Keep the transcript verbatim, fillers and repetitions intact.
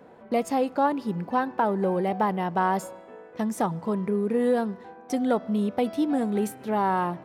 และใช้ก้อนหินขว้างเปาโลและบานาบัสทั้งสองคนรู้เรื่องจึงหลบหนีไปที่เมืองลิสตรา